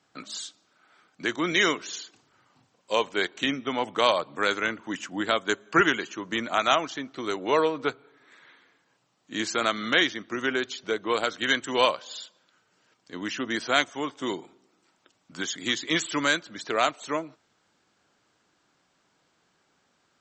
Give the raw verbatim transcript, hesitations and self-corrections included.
The good news of the kingdom of God, brethren, which we have the privilege of being announcing to the world, is an amazing privilege that God has given to us. And we should be thankful to this, his instrument, Mister Armstrong,